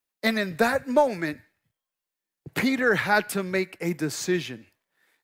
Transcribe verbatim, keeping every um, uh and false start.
And in that moment, Peter had to make a decision.